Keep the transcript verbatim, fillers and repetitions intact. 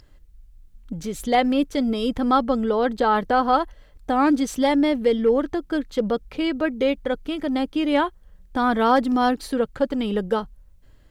जिसलै में चेन्नई थमां बैंगलोर जा'रदा हा तां जिसलै में वेल्लोर तक्कर चबक्खे बड्डे ट्रक्कें कन्नै घिरेआ तां राजमार्ग सुरक्खत नेईं लग्गा।